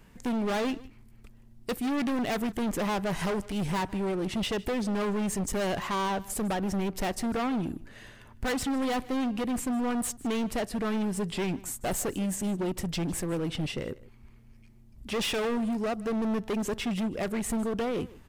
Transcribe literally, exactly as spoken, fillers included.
everything right, if you were doing everything to have a healthy, happy relationship, there's no reason to have somebody's name tattooed on you. Personally, I think getting someone's name tattooed on you is a jinx. That's an easy way to jinx a relationship. Just show you love them in the things that you do every single day.